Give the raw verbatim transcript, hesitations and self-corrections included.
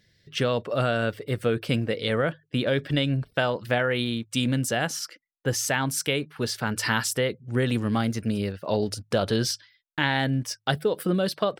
job of evoking the era. The opening felt very Demons-esque. The soundscape was fantastic, really reminded me of old Dudders. And I thought for the most part,